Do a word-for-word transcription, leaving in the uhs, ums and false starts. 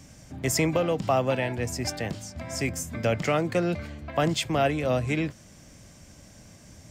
a symbol of power and resistance. six. The Tranquil Panchmari, a hill